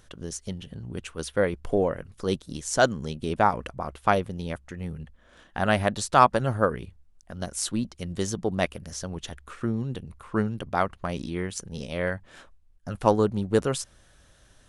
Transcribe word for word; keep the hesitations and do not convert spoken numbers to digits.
of this engine, which was very poor and flaky, suddenly gave out about five in the afternoon, and I had to stop in a hurry, and that sweet invisible mechanism which had crooned and crooned about my ears in the air and followed me whither